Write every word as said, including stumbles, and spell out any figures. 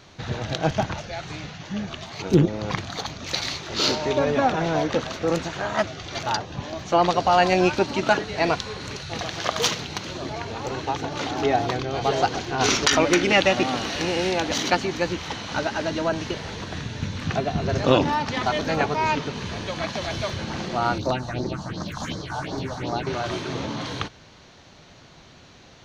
Nah, itu turun sekat. Selama kepalanya ngikut kita enak. Iya, yang paksa. Nah, kalau kayak gini hati-hati. Ini ini agak dikasih dikasih agak agak jauhan dikit. Agak agak dekat. Oh. Takutnya nyangkut di situ. Pelan-pelan jangan dipaksa. Lari-lari dulu.